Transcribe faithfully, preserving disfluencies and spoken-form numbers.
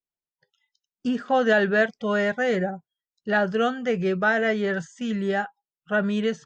hijo de Alberto Herrera, ladrón de Guevara y Ercilia Ramírez